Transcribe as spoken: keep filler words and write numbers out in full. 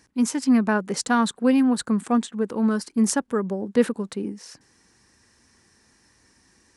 In setting about this task, William was confronted with almost insuperable difficulties.